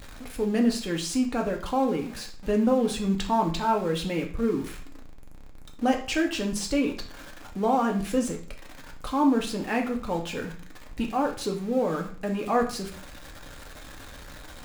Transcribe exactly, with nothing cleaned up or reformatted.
Doubtful ministers seek other colleagues than those whom Tom Towers may approve. Let church and state, law and physic, commerce and agriculture, the arts of war and the arts of